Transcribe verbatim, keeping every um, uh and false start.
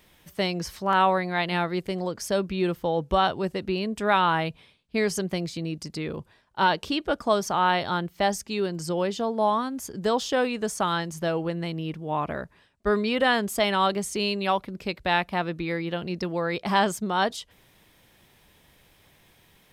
things flowering right now. Everything looks so beautiful, but with it being dry, here's some things you need to do. Uh, keep a close eye on fescue and zoysia lawns. They'll show you the signs, though, when they need water. Bermuda and Saint Augustine, y'all can kick back, have a beer. You don't need to worry as much.